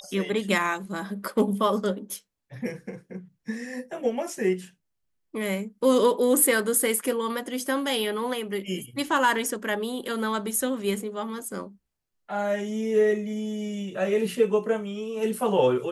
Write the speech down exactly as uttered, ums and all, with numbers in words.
Eu Macete. brigava com o volante. É um bom macete. É. O, o, o seu dos seis quilômetros também, eu não lembro. Se Isso. falaram isso pra mim, eu não absorvi essa informação. Aí ele, aí ele chegou pra mim, ele falou,